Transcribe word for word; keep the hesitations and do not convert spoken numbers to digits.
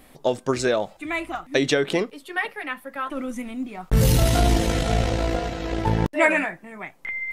of Brazil? Jamaica. Are you joking? Is Jamaica in Africa? I thought it was in India. No, no, no, no, wait.